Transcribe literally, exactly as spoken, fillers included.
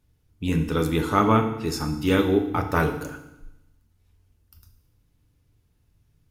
mientras viajaba de Santiago a Talca.